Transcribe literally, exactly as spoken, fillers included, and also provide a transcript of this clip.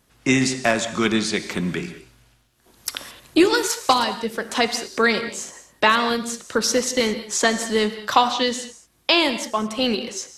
is as good as it can be. You list five different types of brains: balanced, persistent, sensitive, cautious, and spontaneous.